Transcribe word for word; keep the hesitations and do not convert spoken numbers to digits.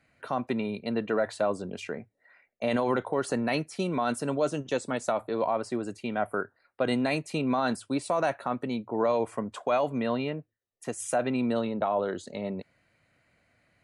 company in the direct sales industry. And over the course of nineteen months, and it wasn't just myself, it obviously was a team effort, but in nineteen months, we saw that company grow from twelve million dollars to seventy million dollars in